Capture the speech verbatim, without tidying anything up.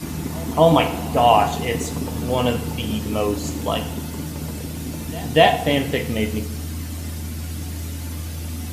Oh my gosh, it's one of the most, like, that fanfic made me